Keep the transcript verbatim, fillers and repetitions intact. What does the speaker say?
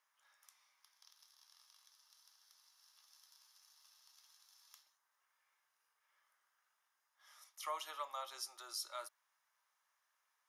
Throat hit on that isn't as, as